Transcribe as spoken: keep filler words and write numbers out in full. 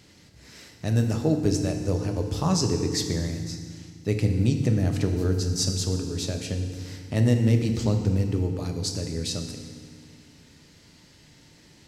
And then the hope is that they'll have a positive experience that can meet them afterwards in some sort of reception, and then maybe plug them into a Bible study or something.